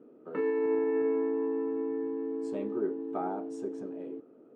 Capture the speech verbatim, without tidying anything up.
Same group, five, six, and eight.